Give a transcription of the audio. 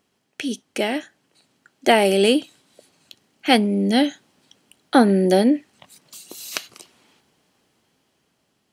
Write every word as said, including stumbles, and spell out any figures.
pike, deilig, hendene, anden.